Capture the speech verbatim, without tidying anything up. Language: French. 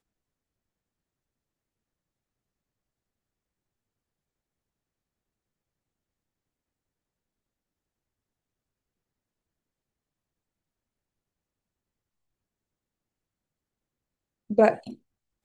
Bah,